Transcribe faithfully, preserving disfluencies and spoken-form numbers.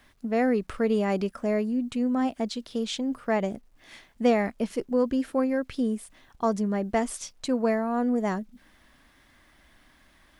Very pretty, I declare. You do my education credit. There, if it will be for your peace, I'll do my best to wear on without